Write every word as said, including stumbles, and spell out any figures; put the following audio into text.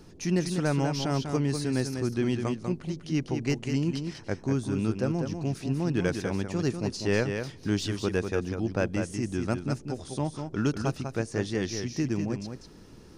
Tunnel sous la Manche a un premier semestre deux mille vingt compliqué pour Getlink à cause notamment du confinement et de la fermeture des frontières. Le chiffre d'affaires du groupe a baissé de vingt-neuf pour cent, le trafic passager a chuté de moitié.